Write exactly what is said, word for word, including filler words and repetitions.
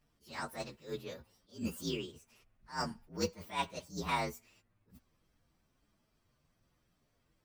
outside of Gojo in the series, um, with the fact that he has